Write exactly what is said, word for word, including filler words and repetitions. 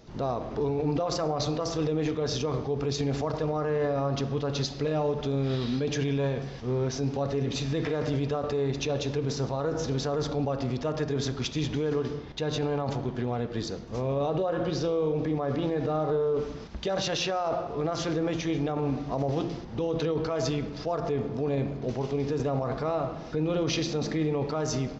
Da, îmi dau seama, sunt astfel de meciuri care se joacă cu o presiune foarte mare, a început acest play-out, meciurile sunt poate lipsite de creativitate, ceea ce trebuie să arăți, trebuie să arăți combativitate, trebuie să câștigi dueluri, ceea ce noi n-am făcut prima repriză. A doua repriză un pic mai bine, dar chiar și așa, în astfel de meciuri ne-am, am avut două, trei ocazii foarte bune, oportunități de a marca. Când nu reușești să înscrii din ocazii,